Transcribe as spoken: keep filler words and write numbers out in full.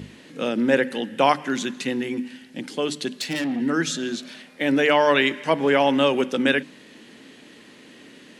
uh, medical doctors attending and close to ten nurses, and they already probably all know what the medical